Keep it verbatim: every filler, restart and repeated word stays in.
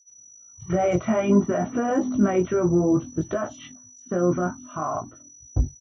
They attained their first major award, the Dutch Silver Harp.